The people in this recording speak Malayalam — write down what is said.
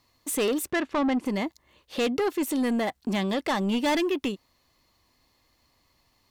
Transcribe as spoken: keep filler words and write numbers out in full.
സെയിൽസ് പെർഫോമൻസിന് ഹെഡ് ഓഫീസിൽ നിന്ന് ഞങ്ങൾക്ക് അംഗീകാരം കിട്ടി.